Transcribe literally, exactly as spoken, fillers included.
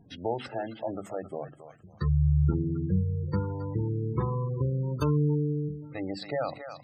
Both hands on the fretboard. Then your scale.